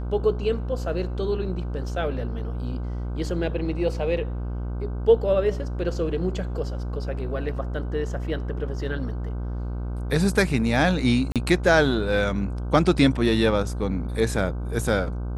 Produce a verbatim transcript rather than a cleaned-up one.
poco tiempo saber todo lo indispensable al menos, y, y eso me ha permitido saber eh, poco a veces, pero sobre muchas cosas, cosa que igual es bastante desafiante profesionalmente. Eso está genial. ¿Y, y qué tal? Um, ¿Cuánto tiempo ya llevas con esa, esa